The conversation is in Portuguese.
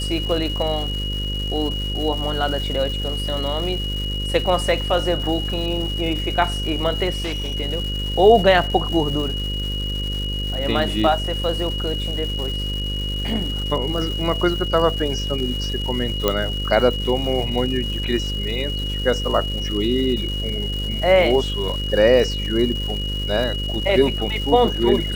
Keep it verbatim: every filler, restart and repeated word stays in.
ciclo ali com o, o hormônio lá da tireoide, que eu não sei o nome, você consegue fazer bulking e, ficar, e manter seco, entendeu? Ou ganhar pouca gordura. Aí Entendi. É mais fácil você fazer o cutting depois. Mas uma coisa que eu tava pensando no que você comentou, né? O cara toma um hormônio de crescimento e fica, sei lá, com o joelho, com, com é. o osso, cresce, joelho, né? Cotovelo, é, pontudo, joelho.